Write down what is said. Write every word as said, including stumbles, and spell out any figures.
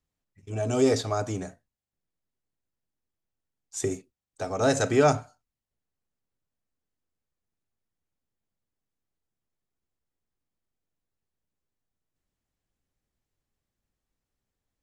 Y una novia que se llamaba Tina. Sí. ¿Te acordás de esa piba?